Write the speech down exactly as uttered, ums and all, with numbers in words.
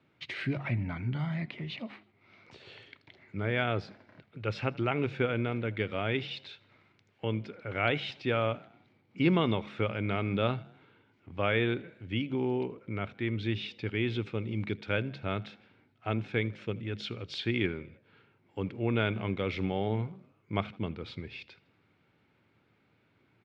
Füreinander, Herr Kirchhoff? Naja, das hat lange füreinander gereicht und reicht ja immer noch füreinander, weil Vigo, nachdem sich Therese von ihm getrennt hat, anfängt von ihr zu erzählen. Und ohne ein Engagement macht man das nicht.